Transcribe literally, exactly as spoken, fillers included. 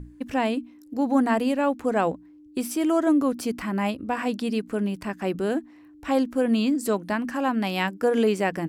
निफ्राय गुबुनारि रावफोराव इसेल' रोंगौथि थानाय बाहायगिरिफोरनि थाखायबो फाइलफोरनि ज'गदान खालामनाया गोरलै जागोन।